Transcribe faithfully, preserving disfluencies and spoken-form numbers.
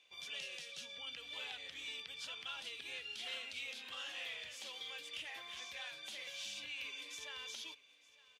You wonder where I be, bitch, I'm out here getting paid, getting money. So much cash, I gotta take shit. Sign super.